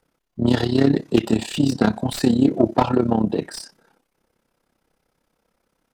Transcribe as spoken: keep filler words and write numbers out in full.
Myriel était fils d'un conseiller au parlement d'Aix.